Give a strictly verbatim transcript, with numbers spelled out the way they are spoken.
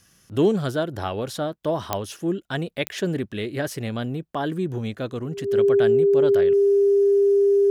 दोन हजार धा वर्सा तो हावसफुल आनी ऍक्शन रिप्ले ह्या सिनेमांनी पालवी भुमिका करून चित्रपटांनी परत आयलो.